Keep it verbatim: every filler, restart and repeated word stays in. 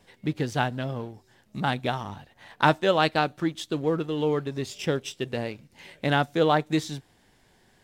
because I know my God. I feel like I preached the word of the Lord to this church today. And I feel like this is